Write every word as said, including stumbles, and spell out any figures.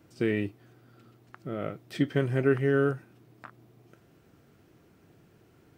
It's a uh, two pin header here.